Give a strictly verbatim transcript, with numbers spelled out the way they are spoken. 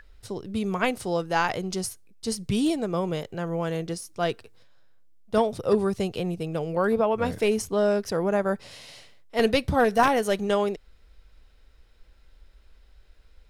be mindful of that and just, just be in the moment, number one, and just like, don't overthink anything. Don't worry about what right. my face looks or whatever. And a big part of that is like knowing